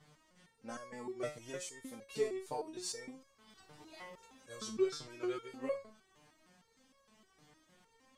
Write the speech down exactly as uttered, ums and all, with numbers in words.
Nah, man, we making history. Finna kill these folk with this single. That was a blessing, you know, that big bro.